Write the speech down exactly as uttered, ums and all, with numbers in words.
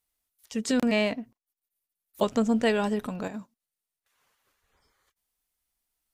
둘 중에 어떤 선택을 하실 건가요?